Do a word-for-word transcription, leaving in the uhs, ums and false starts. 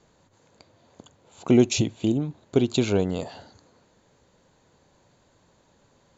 включи фильм притяжение